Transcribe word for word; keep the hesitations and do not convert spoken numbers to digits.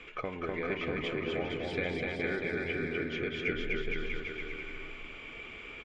Congregation of Long-Standing Heritage Church.